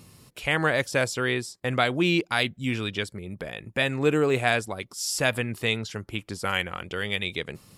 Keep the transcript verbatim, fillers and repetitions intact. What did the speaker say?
camera accessories. And by we, I usually just mean Ben. Ben literally has like seven things from Peak Design on during any given